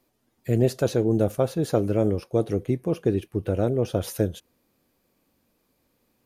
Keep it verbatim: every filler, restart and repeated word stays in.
En esta segunda fase saldrán los cuatro equipos que disputarán los ascensos.